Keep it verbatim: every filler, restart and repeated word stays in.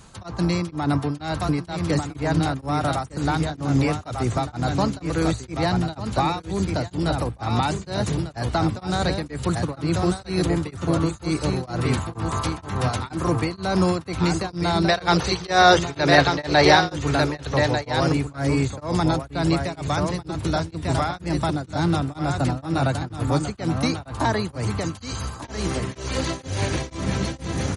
Patnin manabuna nita pia Syrian na nuara rasalan na nunir kapiva kanaton tamru Syrian na babun tasuna tau tamas tam tona reke beful surari pusi rum beful si ruari pusi anru bella no teknisian na merakam siya sudah merakam delayan bulan delayan ifai so manatkan nita kabanse na tulas kuba yang panatan na manasana narakan bosi kamti hari bosi kamti hari